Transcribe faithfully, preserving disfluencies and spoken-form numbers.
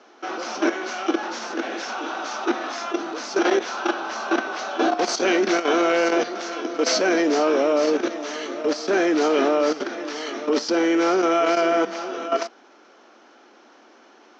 Hussein, Hussein, Hussein.